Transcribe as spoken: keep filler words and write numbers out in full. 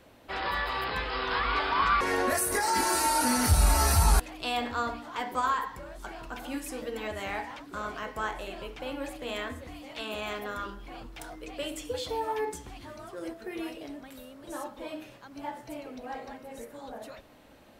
And um, I bought a, a few souvenirs there. Um, I bought a Big Bang wristband and um, a Big Bang t-shirt. It's really pretty and, you know, pink. You have to pick and white, my favorite color.